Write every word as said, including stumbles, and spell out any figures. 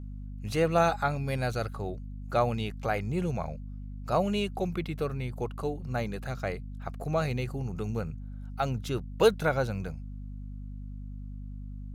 जेब्ला आं मेनेजारखौ गावनि क्लाइन्टनि रुमाव गावनि कम्पेटिटरनि क'टखौ नायनो थाखाय हाबखुमाहैनायखौ नुदोंमोन, आं जोबोद रागा जोंदों।